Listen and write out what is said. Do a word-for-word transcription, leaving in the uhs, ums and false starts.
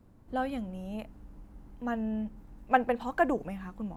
แล้วอย่างนี้มันมันเป็นเพราะกระดูกไหมคะคุณหมอ